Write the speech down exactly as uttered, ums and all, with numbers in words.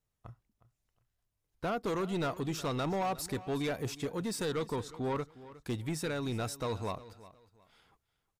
Táto rodina odišla na Moábske polia ešte o desať rokov skôr, keď v Izraeli nastal hlad.